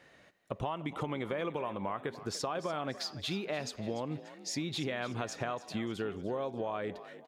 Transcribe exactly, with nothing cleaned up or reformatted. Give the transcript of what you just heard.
Upon becoming available on the market, the Sibionics G S one C G M has helped users worldwide